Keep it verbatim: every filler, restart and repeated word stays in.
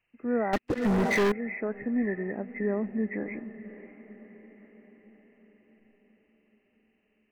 Grew up in the Jersey Shore community of Drill, New Jersey.